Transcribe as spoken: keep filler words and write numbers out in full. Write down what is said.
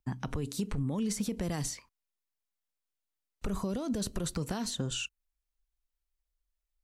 από εκεί που μόλις είχε περάσει. Προχωρώντας προς το δάσος,